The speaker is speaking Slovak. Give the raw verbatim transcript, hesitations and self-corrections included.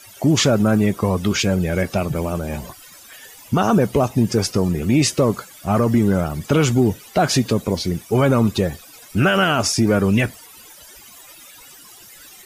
kúšať na niekoho duševne retardovaného. Máme platný cestovný lístok a robíme vám tržbu, tak si to prosím uvedomte. Na nás si veru ne...